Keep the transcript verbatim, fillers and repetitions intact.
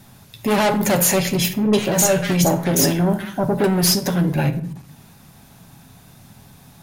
Wir haben tatsächlich wenig Erfolg mit dieser Person, aber wir müssen dranbleiben.